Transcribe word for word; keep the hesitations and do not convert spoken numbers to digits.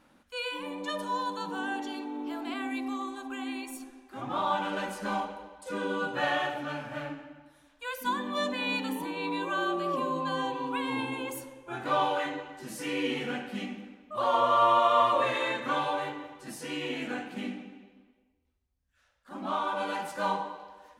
The angel told the Virgin, Hail Mary, full of grace. Come on and let's go to Bethlehem. Your son will be the Savior of the human race. We're going to see the King. Oh, we're going to see the King. Come on and let's go